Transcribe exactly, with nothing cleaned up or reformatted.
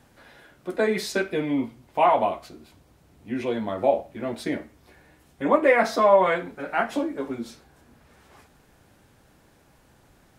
But they sit in file boxes, usually in my vault. You don't see them. And one day I saw, uh, actually it was